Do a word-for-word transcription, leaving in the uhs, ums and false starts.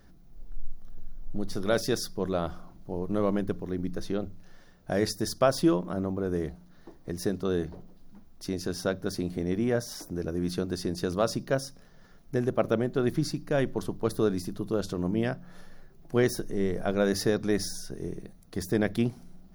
Muchas gracias por la, por, nuevamente por la invitación a este espacio, a nombre de el Centro de Ciencias Exactas e Ingenierías, de la División de Ciencias Básicas, del Departamento de Física y por supuesto del Instituto de Astronomía, pues eh, agradecerles eh, que estén aquí